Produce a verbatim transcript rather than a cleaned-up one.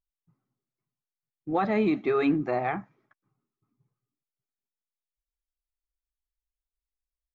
What are you doing there?